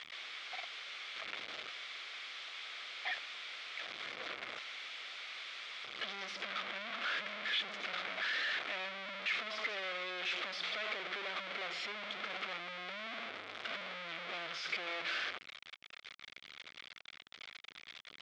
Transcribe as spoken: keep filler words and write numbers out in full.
Je pense que je pense pas qu'elle peut la remplacer, en tout cas pour le moment, parce que